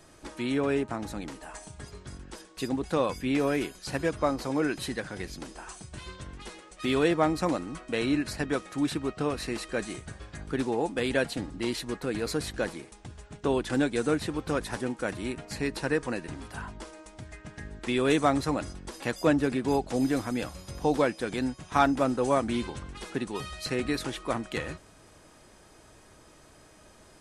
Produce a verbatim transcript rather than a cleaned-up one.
브이오에이 방송입니다. 지금부터 브이오에이 새벽 방송을 시작하겠습니다. 브이오에이 방송은 매일 새벽 두 시부터 세 시까지, 그리고 매일 아침 네 시부터 여섯 시까지, 또 저녁 여덟 시부터 자정까지 세 차례 보내드립니다. 브이오에이 방송은 객관적이고 공정하며 포괄적인 한반도와 미국, 그리고 세계 소식과 함께